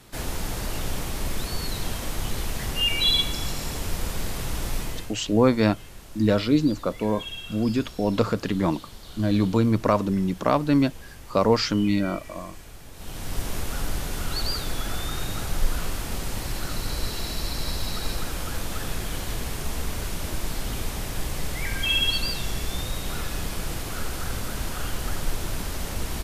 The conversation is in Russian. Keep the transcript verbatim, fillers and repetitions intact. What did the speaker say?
Условия для жизни, в которых будет отдых от ребенка. Любыми правдами, неправдами, хорошими